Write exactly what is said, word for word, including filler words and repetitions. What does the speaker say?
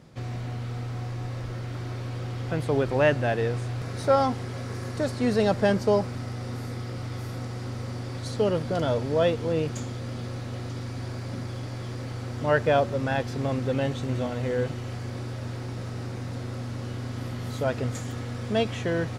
Pencil with lead, that is. So, just using a pencil, sort of gonna lightly mark out the maximum dimensions on here so I can make sure